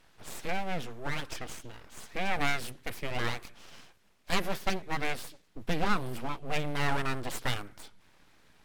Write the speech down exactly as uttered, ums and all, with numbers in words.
Here is righteousness. Here is, if you like, everything that is beyond what we know and understand.